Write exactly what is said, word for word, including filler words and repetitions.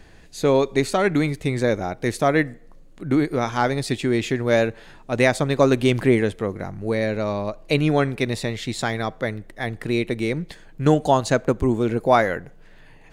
So they've started doing things like that. They've started doing uh, having a situation where uh, they have something called the Game Creators Program, where uh, anyone can essentially sign up and, and create a game. No concept approval required.